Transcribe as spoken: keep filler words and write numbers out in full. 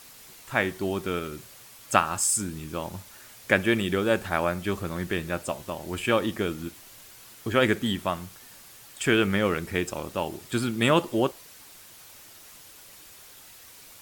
太多的杂事，你知道吗？感觉你留在台湾就很容易被人家找到。我需要一个，我需要一个地方，确认没有人可以找得到我，就是没有我。